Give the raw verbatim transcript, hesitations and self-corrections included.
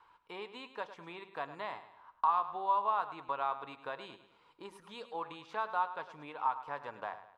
एह्दी कश्मीर कन्नै आबोहवा दी बराबरी करी इसगी ओडिशा दा कश्मीर आखेआ जंदा ऐ।